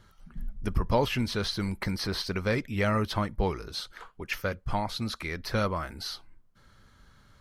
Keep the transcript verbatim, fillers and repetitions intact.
The propulsion system consisted of eight Yarrow-type boilers, which fed Parsons geared turbines.